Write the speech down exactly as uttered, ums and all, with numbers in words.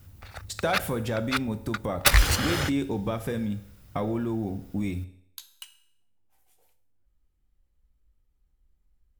Start for Jabi Motor Park, wey dey Obafemi Awolowo Way.